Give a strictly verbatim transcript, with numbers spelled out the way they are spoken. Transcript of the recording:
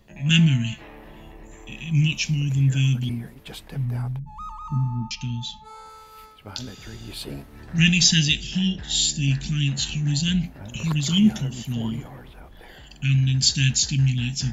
memory, much more than verbal. He just stepped out. Does. It's behind that tree, you see. Rennie says it halts the client's horizon horizontal flow and instead stimulates a